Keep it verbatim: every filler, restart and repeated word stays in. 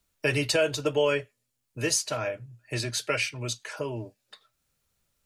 Then he turned to the boy. This time his expression was cold.